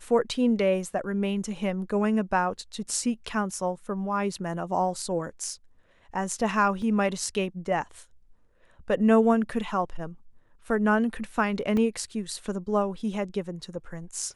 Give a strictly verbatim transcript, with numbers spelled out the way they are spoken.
fourteen days that remained to him, going about to seek counsel from wise men of all sorts, as to how he might escape death. But no one could help him, for none could find any excuse for the blow he had given to the prince.